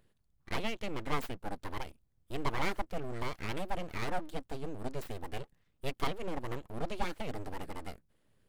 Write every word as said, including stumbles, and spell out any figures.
IIT மெட்ராஸை பொறுத்தவரை இந்த வளாகத்தில் உள்ள அனைவரின் ஆரோக்கியத்தையும் உறுதி செய்வதில் இக்கல்வி நிறுவனம் உறுதியாக இருந்து வருகிறது.